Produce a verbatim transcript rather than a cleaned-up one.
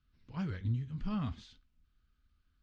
I reckon you can pass.